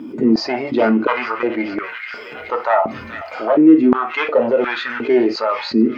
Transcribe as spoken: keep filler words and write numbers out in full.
इनसे ही जानकारी मिले वीडियो तथा वन्य जीवों के कंजर्वेशन के हिसाब से